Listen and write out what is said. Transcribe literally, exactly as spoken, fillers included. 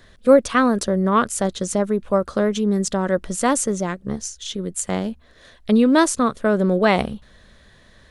"Your talents are not such as every poor clergyman's daughter possesses, Agnes," she would say, "and you must not throw them away."